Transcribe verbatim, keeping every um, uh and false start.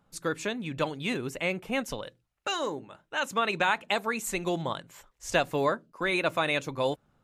subscription you don't use and cancel it. Boom! That's money back every single month. Step four, create a financial goal.